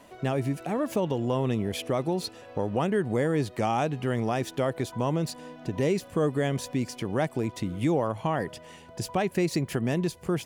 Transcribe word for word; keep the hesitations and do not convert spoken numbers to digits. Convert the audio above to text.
Now, if you've ever felt alone in your struggles or wondered where is God during life's darkest moments, today's program speaks directly to your heart. Despite facing tremendous personal